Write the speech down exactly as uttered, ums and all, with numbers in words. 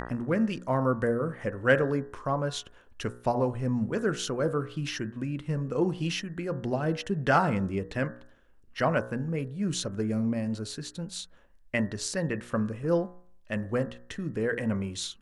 And when the armor-bearer had readily promised to follow him whithersoever he should lead him, though he should be obliged to die in the attempt, Jonathan made use of the young man's assistance, and descended from the hill, and went to their enemies.